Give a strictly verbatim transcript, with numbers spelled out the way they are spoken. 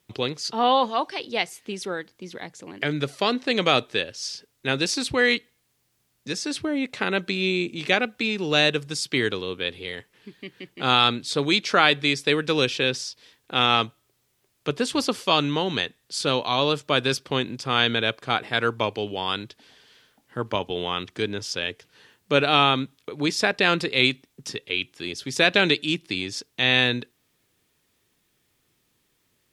dumplings. Oh, okay. Yes, these were these were excellent. And the fun thing about this, now this is where this is where you kind of be you got to be led of the spirit a little bit here. um, so we tried these; they were delicious. Uh, but this was a fun moment. So Olive, by this point in time at Epcot, had her bubble wand. Her bubble wand, goodness sake. But um, we sat down to eat to eat these. We sat down to eat these, and